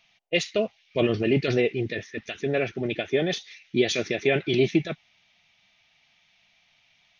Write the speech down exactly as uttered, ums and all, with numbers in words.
Esto por los delitos de interceptación de las comunicaciones y asociación ilícita